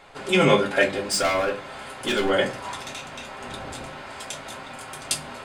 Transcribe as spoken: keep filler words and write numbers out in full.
even though they're pegged in solid. Either way.